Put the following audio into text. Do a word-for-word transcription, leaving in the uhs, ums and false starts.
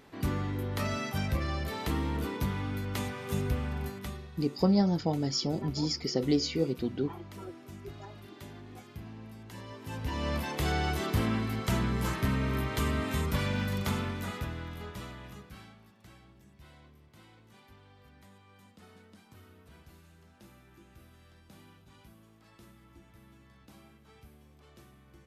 Les premières informations disent que sa blessure est au dos.